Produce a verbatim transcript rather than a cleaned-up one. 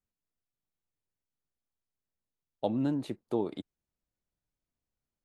없는 집도 있,